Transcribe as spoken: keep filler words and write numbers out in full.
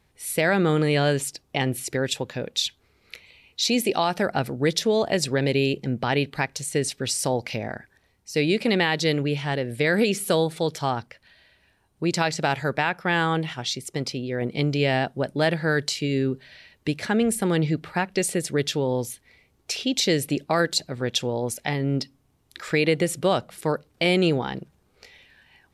ceremonialist, and spiritual coach. She's the author of Ritual as Remedy, Embodied Practices for Soul Care. So you can imagine we had a very soulful talk. We talked about her background, how she spent a year in India, what led her to becoming someone who practices rituals, teaches the art of rituals, and created this book for anyone.